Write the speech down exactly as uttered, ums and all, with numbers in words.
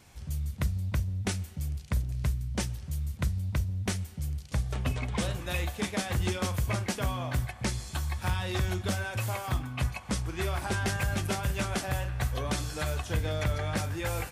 When they kick at your front door, how you gonna come? With your hands on your head or on the trigger of your